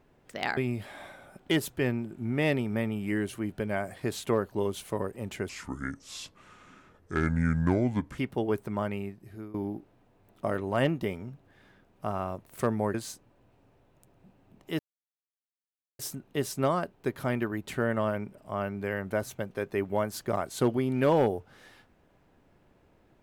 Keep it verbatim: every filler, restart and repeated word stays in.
there. We, it's been many, many years we've been at historic lows for interest rates. And you know the people with the money who are lending uh, for mortgages, it's, it's not the kind of return on, on their investment that they once got. So we know